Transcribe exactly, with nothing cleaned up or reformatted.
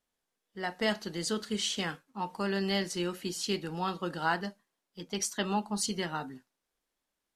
La perte des Autrichiens en colonels et officiers de moindre grade est extrêmement considérable.